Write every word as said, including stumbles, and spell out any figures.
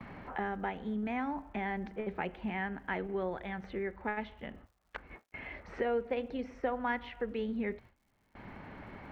uh, by email, and if I can, I will answer your question. So thank you so much for being here.